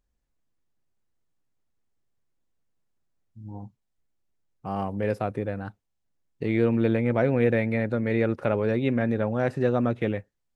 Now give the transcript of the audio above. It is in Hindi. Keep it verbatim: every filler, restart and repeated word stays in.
हाँ। हाँ, मेरे साथ ही रहना। एक ही रूम ले लेंगे भाई, वहीं रहेंगे, नहीं तो मेरी हालत खराब हो जाएगी, मैं नहीं रहूंगा ऐसी जगह में अकेले।